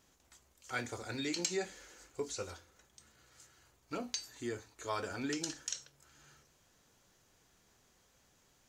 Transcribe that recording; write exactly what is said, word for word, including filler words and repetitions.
Einfach anlegen hier. Upsala. Ne? Hier gerade anlegen.